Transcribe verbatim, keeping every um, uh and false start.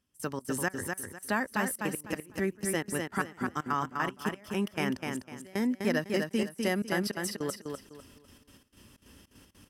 Civil desserts. Start by saving thirty-three percent with Prime on all body kit and candles. Then get a fifty stem bunch of tulips.